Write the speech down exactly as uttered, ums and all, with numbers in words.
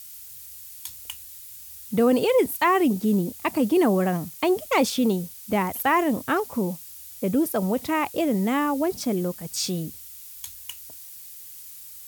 Da wani irin tsarin gini aka gina wurin? An gina shi ne da tsarin Angkor da dutsen wuta irin na wancan lokaci.